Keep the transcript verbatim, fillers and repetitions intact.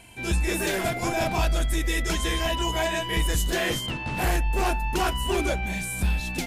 Durchgesehen Bruder Part und zieht ihn durch den Rennung einen miesen Strich. Headbutt, Platzwunde, Messerstich.